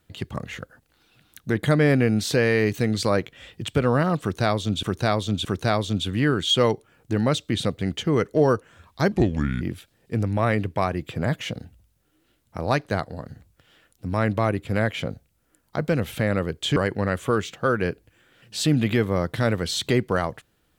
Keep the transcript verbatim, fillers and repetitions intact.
acupuncture. They come in and say things like, it's been around for thousands, for thousands, for thousands of years, so there must be something to it. Or, I believe in the mind-body connection. I like that one. The mind-body connection. I've been a fan of it too, right? When I first heard it, it seemed to give a kind of escape route